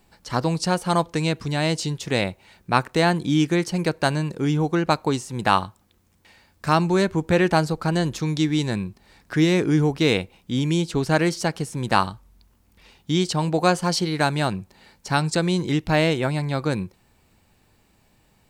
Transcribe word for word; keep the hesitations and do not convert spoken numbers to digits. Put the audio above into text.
자동차 산업 등의 분야에 진출해 막대한 이익을 챙겼다는 의혹을 받고 있습니다. 간부의 부패를 단속하는 중기위는 그의 의혹에 이미 조사를 시작했습니다. 이 정보가 사실이라면 장점인 일파의 영향력은